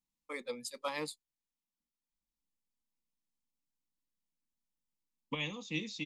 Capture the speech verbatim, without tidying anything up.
para que también sepas eso. Bueno, sí, sí,